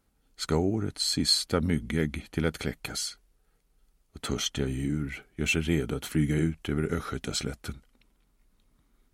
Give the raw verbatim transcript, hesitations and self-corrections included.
ska årets sista myggägg till att kläckas och törstiga djur gör sig redo att flyga ut över Östgötaslätten.